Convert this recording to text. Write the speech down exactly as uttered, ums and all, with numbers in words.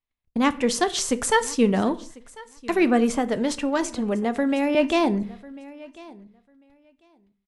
And after such success, you know, everybody said that Mister Weston would never marry again.